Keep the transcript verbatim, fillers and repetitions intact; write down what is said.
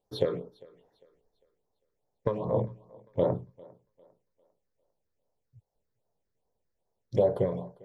seul. Franchement, ouais. D'accord.